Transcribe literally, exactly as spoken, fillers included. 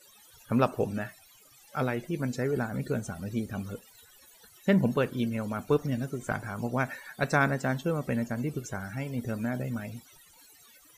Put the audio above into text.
สำหรับผมนะอะไรที่มันใช้เวลาไม่เกินสามนาทีทำเถอะเช่นผมเปิดอีเมลมาปุ๊บเนี่ยนักศึกษาถามบอกว่าอาจารย์อาจารย์ช่วยมาเป็นอาจารย์ที่ปรึกษาให้ในเทอมหน้าได้ไหม